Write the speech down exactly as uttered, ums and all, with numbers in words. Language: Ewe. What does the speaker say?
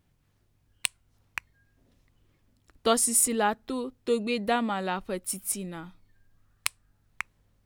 Tɔsisi la to togbɛ dama la ƒe titina.